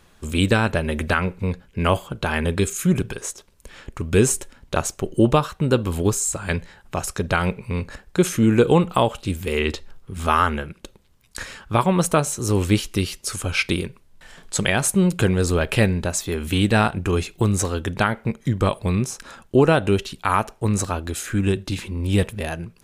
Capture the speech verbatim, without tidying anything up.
weder deine Gedanken noch deine Gefühle bist. Du bist das beobachtende Bewusstsein, was Gedanken, Gefühle und auch die Welt wahrnimmt. Warum ist das so wichtig zu verstehen? Zum Ersten können wir so erkennen, dass wir weder durch unsere Gedanken über uns oder durch die Art unserer Gefühle definiert werden.